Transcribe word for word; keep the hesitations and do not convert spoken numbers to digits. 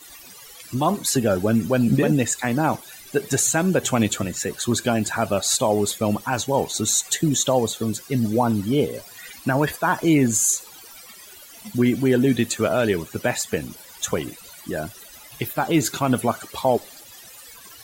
months ago when when, yeah. when this came out, that December twenty twenty-six was going to have a Star Wars film as well. So it's two Star Wars films in one year. Now, if that is, we, we alluded to it earlier with the Bespin tweet, yeah. If that is kind of like a part,